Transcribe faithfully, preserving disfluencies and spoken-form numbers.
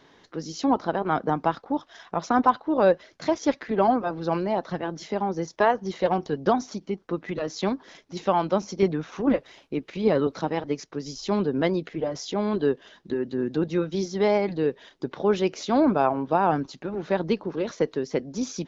exposition au travers d'un, d'un parcours. Alors c'est un parcours euh, très circulant, on va vous emmener à travers différents espaces, différentes densités de population, différentes densités de foule, et puis euh, au travers d'expositions, de manipulations, de, de, de, d'audiovisuel, de, de projections, bah, on va un petit peu vous faire découvrir cette, cette discipline